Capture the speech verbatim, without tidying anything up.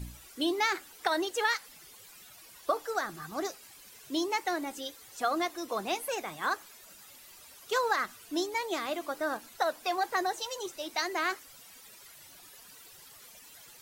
みんなこんにちは。僕は守。みんなと同じ小学ごねん生だよ。今日はみんなに会えることをとっても楽しみにしていたんだ。